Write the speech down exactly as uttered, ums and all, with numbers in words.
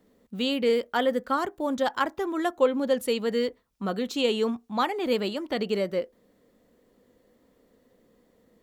வீடு அல்லது கார் போன்ற அர்த்தமுள்ள கொள்முதல் செய்வது மகிழ்ச்சியையும் மனநிறைவையும் தருகிறது.